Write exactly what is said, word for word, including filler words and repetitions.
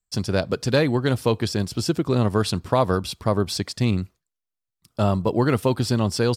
listen to that. But today we're going to focus in specifically on a verse in Proverbs, Proverbs sixteen. Um, but we're going to focus in on sales